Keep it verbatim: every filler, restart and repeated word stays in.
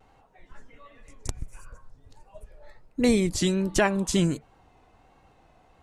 历经将近